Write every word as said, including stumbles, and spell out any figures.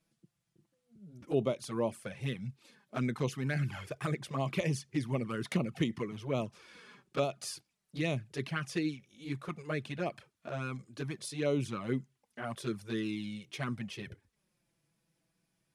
all bets are off for him. And, of course, we now know that Alex Marquez is one of those kind of people as well. But, yeah, Ducati, you couldn't make it up. Um, Dovizioso out of the championship